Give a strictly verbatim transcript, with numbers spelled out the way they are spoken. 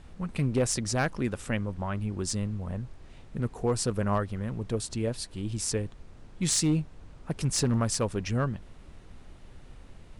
One can guess exactly the frame of mind he was in when, in the course of an argument with Dostoevsky, he said, "You see, I consider myself a German."